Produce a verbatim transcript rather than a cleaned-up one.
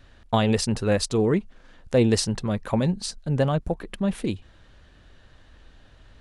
I listen to their story, they listen to my comments, and then I pocket my fee.